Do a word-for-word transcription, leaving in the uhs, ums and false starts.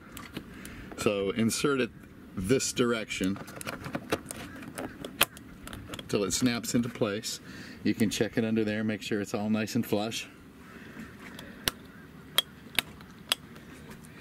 So insert it this direction till it snaps into place. You can check it under there, make sure it's all nice and flush.